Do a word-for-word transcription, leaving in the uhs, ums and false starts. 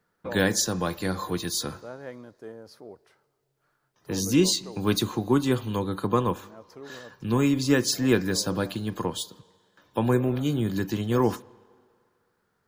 помогать собаке охотиться. Здесь, в этих угодьях, много кабанов. Но и взять след для собаки непросто. По моему мнению, для тренировки